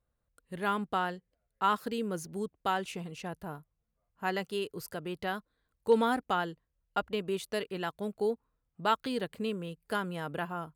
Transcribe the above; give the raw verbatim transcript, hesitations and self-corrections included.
رامپال آخری مضبوط پال شہنشاہ تھا، حالانکہ اس کا بیٹا کمار پال اپنے بیشتر علاقوں کو باقی رکھنے میں کامیاب رہا۔